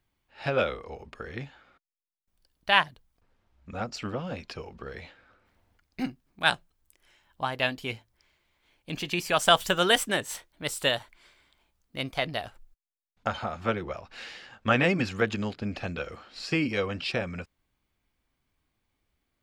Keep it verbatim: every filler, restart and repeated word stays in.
Hello, Aubrey. Dad. That's right, Aubrey. Well, why don't you introduce yourself to the listeners, Mister Nintendo? Aha, very well. My name is Reginald Nintendo, C E O and Chairman of...